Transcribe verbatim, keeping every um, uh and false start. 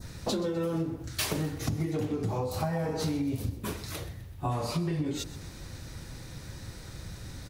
그러면은 두 개 정도 더 사야지 아 삼백육십